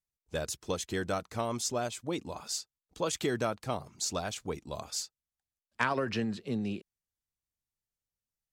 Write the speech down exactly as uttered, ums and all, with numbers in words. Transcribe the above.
That's plushcare.com slash weight loss. plushcare.com slash weight loss. Allergens in the